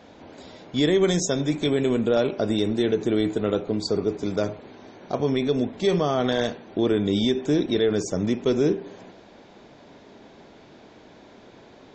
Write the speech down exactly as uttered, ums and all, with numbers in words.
இறைவனை சந்திக்க வேண்டும் என்றால் அது எந்த இடத்தில் வைத்து நடக்கும்? சொர்க்கத்தில் தான். அப்போ மிக முக்கியமான ஒரு நிய்யத்து இறைவனை சந்திப்பது.